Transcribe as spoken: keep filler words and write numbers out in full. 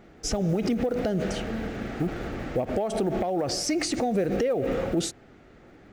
são muito importantes. O apóstolo Paulo, assim que se converteu, os